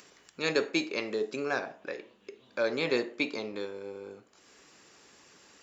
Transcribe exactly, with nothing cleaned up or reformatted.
near the pig and the thing lah like uh near the pig and the